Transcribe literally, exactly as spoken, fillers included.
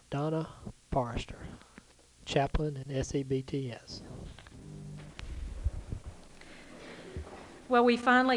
Donna Forrester, chaplain in S E B T S. Well, we finally